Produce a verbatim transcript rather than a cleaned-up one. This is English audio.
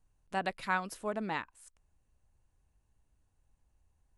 that accounts for the mask.